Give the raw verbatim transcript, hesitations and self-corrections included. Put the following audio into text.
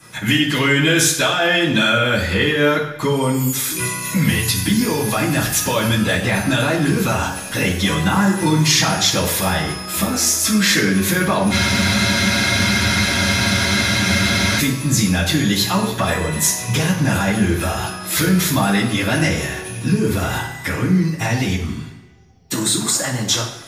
Wie grün ist deine Herkunft? Mit Bio-Weihnachtsbäumen der Gärtnerei Löwer. Regional und schadstofffrei. Fast zu schön für Baum. Finden Sie natürlich auch bei uns. Gärtnerei Löwer. Fünfmal in Ihrer Nähe. Löwer. Grün erleben. Du suchst einen Job?